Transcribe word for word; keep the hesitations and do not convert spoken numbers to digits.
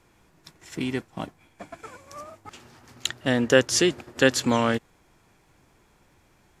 feeder pipe. And that's it. That's my